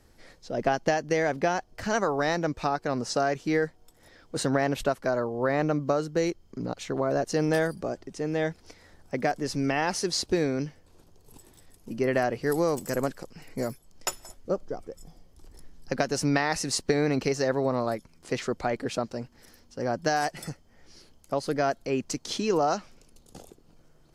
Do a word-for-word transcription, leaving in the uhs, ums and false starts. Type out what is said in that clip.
So I got that there. I've got kind of a random pocket on the side here with some random stuff. Got a random buzzbait. I'm not sure why that's in there, but it's in there. I got this massive spoon. You get it out of here. Whoa, got a bunch of, here you go. Oh, dropped it. I've got this massive spoon in case I ever want to like fish for pike or something. So I got that. Also got a tequila